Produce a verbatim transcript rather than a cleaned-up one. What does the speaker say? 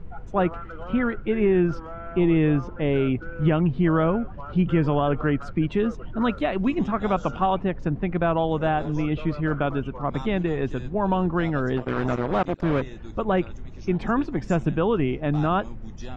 It's like, here it is, it is a young hero. He gives a lot of great speeches. And like, yeah, we can talk about the politics and think about all of that and the issues here about, is it propaganda, is it warmongering, or is there another level to it? But like, in terms of accessibility and not